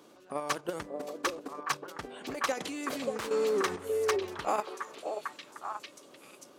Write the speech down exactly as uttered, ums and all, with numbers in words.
Harder. Make I give you love. Ah.